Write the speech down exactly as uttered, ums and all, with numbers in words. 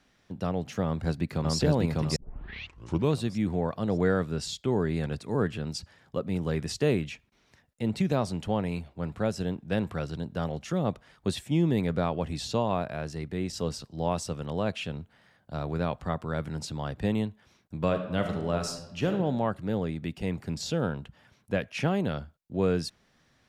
Donald Trump has become sailing. For those of you who are unaware of this story and its origins, let me lay the stage. In two thousand twenty, when President, then President Donald Trump was fuming about what he saw as a baseless loss of an election, uh, without proper evidence in my opinion, but nevertheless, General Mark Milley became concerned that China was